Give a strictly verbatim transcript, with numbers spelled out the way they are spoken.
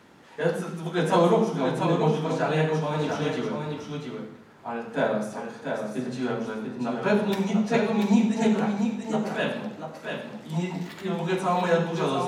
Ja w ogóle cały rok szukałem całe możliwości, ale jakoś one nie przychodziły. One nie przychodziły. Ale teraz, ale teraz stwierdziłem, że na pewno niczego mi nigdy nie brak. Nigdy nie na pewno, na pewno. I, I w ogóle cała moja duża